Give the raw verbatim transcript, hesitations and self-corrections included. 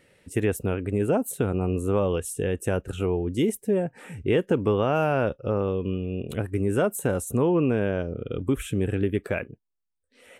интересную организацию, она называлась «Театр живого действия», и это была э, организация, основанная бывшими ролевиками.